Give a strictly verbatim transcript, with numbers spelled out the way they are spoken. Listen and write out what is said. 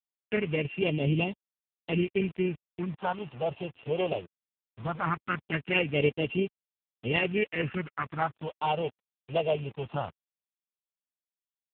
वर्षीय महिला अनि उनकी उन्चालीस वर्षीय छोरोलाई गत हप्ता टक्राइ गरेपछि हेभी एसिड अपराधको आरोप लगाइएको छ।